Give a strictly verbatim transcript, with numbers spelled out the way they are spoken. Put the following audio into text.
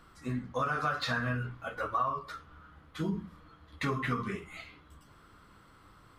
in Uraga Channel at the mouth to Tokyo Bay.